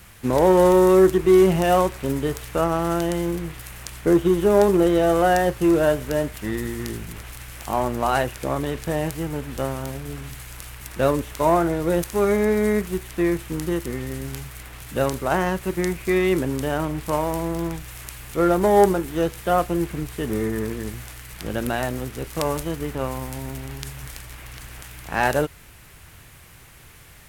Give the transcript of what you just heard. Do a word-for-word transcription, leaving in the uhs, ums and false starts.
more to be helped and despised, for she's only a lass who has ventured on life's stormy path ill advised. Don't scorn her with words that's fierce and bitter, don't laugh at her shame and downfall. For a moment just stop and consider that a man was the cause of it all. At a